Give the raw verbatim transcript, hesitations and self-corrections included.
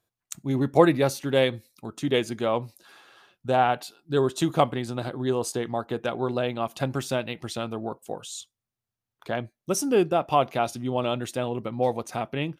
we reported yesterday or two days ago that there were two companies in the real estate market that were laying off ten percent, eight percent of their workforce. Okay. Listen to that podcast if you want to understand a little bit more of what's happening.